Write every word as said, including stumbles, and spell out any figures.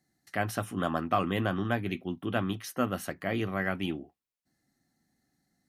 Descansa fonamentalment en una agricultura mixta de secà i regadiu.